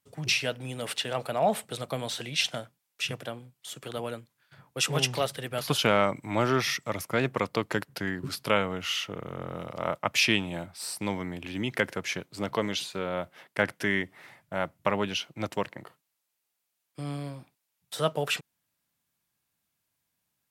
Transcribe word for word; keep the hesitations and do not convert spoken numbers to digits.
кучей админов телеграм-каналов, познакомился лично. Вообще прям супер доволен. Очень, очень классные ребята. Слушай, а можешь рассказать про то, как ты выстраиваешь э, общение с новыми людьми, как ты вообще знакомишься, как ты э, проводишь нетворкинг? Mm, всегда по общему